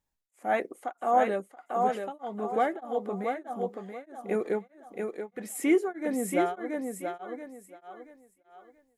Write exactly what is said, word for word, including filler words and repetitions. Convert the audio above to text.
Faz, fa- olha, fa- eu vou te olha, falar, o meu olha, guarda-roupa mesmo, guarda-roupa mesmo, eu, eu, eu, eu preciso organizar, organizar, organizar, organizar.